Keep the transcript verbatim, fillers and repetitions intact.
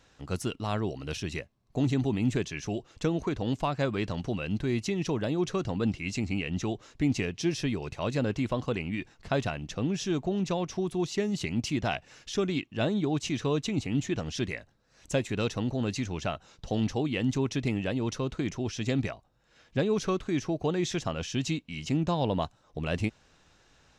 两个字拉入我们的视线。工信部明确指出，正会同发改委等部门对禁售燃油车等问题进行研究，并且支持有条件的地方和领域开展城市公交出租先行替代、设立燃油汽车进行区等试点，在取得成功的基础上，统筹研究制定燃油车退出时间表。燃油车退出国内市场的时机已经到了吗？我们来听。